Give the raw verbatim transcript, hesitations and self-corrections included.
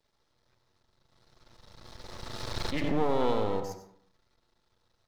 equals